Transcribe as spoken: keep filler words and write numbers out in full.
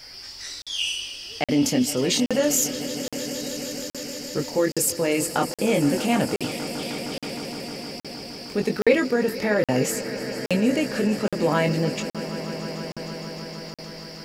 Edenton solution to this? Record displays up in the canopy. With the greater bird of paradise, they knew they couldn't put a blind in the